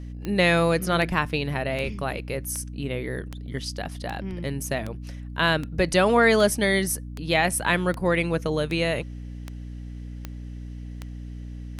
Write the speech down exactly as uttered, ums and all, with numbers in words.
No, it's mm. not a caffeine headache. Like it's, you know, you're, you're stuffed up. Mm. And so, um, but don't worry, listeners. Yes, I'm recording with Olivia.